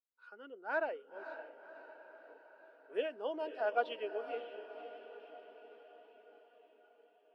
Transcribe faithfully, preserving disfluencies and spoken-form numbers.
하나는 나라 이거지. 왜 너만 다 가지려고 해?